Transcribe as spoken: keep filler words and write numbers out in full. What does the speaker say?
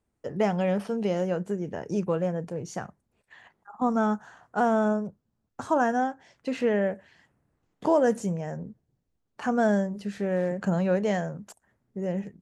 两个人分别有自己的异国恋的对象。然后呢，嗯，后来呢，就是过了几年，他们就是可能有一点，有点